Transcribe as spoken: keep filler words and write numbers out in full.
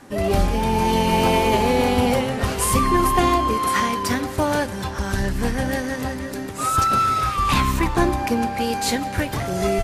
Yeah, signals that it's high time for the harvest. Every pumpkin, peach and prickly